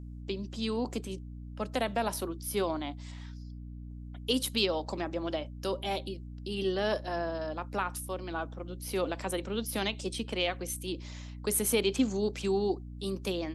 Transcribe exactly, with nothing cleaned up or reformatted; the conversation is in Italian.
in più che ti porterebbe alla soluzione. H B O, come abbiamo detto, è il, il, uh, la platform, la, produzio- la casa di produzione che ci crea questi, queste serie tivù più intense.